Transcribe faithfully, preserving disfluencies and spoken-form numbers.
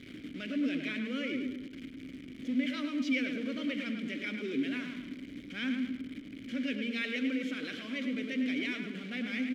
มันก็เหมือนกันเว้ยคุณไม่เข้าห้องเชียร์แต่คุณก็ต้องไปทำกิจกรรมอื่นไหมล่ะฮะถ้าเกิดมีงานเลี้ยงบริษัทแล้วเขาให้คุณไปเต้นไก่ย่างคุณทำได้ไหม